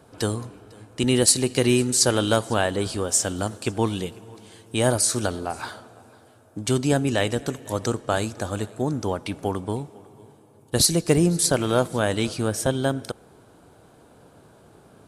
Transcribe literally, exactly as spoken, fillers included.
তো তিনি রাসূল করিম সাল্লাল্লাহু আলাইহি ওয়াসাল্লামকে বললেন, ইয়া রাসূলুল্লাহ, যদি আমি লাইলাতুল কদর পাই তাহলে কোন দোয়াটি পড়ব? রাসূল করিম সাল্লাল্লাহু আলাইহি ওয়াসাল্লাম